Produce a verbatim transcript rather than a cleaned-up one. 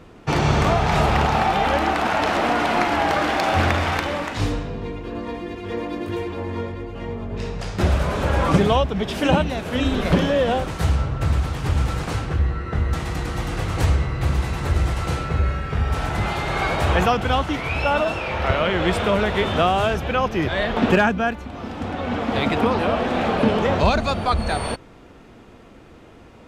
Die Leute, een beetje veel harder, veel, veel, ja. Is dat een penalty, Karel? Ah ja, je wist het toch lekker. Dat is penalty. Ja, ja. Terecht, Bert? Ik denk het wel, ja. Horvat pakt hem.